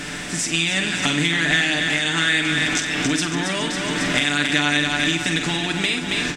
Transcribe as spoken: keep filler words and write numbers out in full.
This is Ian. I'm here at Anaheim Wizard World, and I've got Ethan Nicole with me.